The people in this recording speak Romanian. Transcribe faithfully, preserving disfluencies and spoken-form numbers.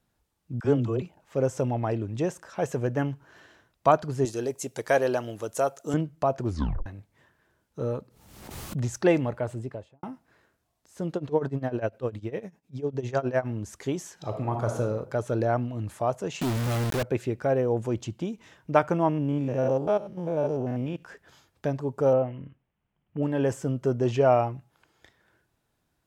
gânduri, fără să mă mai lungesc, hai să vedem patruzeci de lecții pe care le-am învățat în patruzeci de ani. Uh, disclaimer, ca să zic așa, sunt într-o ordine aleatorie, eu deja le-am scris, acum ca să, ca să le am în față și între pe fiecare o voi citi. Dacă nu am nimic, pentru că unele sunt deja